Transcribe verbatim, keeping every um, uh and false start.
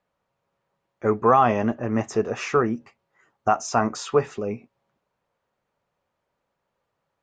O'Brien emitted a shriek that sank swiftly.